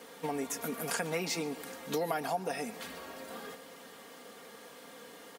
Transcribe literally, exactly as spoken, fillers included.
helemaal niet. Een, een genezing door mijn handen heen.